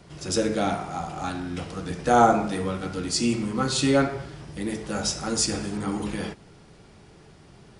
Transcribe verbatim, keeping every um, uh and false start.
se acerca a, a los protestantes o al catolicismo y más, llegan en estas ansias de una búsqueda